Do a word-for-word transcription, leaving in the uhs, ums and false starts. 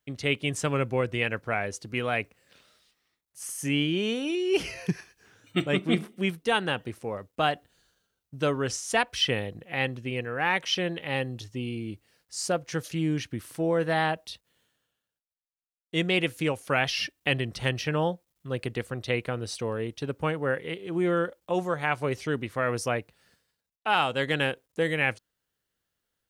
taking someone aboard the Enterprise to be like, see, like we've we've done that before, but the reception and the interaction and the subterfuge before that, it made it feel fresh and intentional, like a different take on the story, to the point where it, we were over halfway through before I was like, oh, they're gonna they're gonna have to